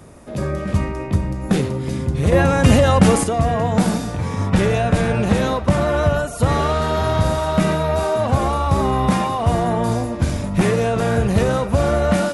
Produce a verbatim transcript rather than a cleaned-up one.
Heaven help us all. Heaven help us all. Heaven help us.